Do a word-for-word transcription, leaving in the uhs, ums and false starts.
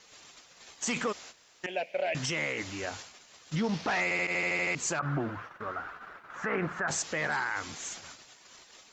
si conosce la tragedia di un paese a bussola, senza speranza.